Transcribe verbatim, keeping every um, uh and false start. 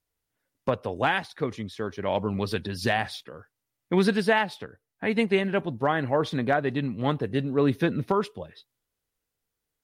But the last coaching search at Auburn was a disaster. It was a disaster. How do you think they ended up with Brian Harsin, a guy they didn't want that didn't really fit in the first place?